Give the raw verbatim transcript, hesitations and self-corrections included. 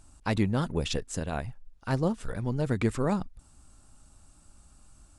"I do not wish it," said I. "I love her and will never give her up."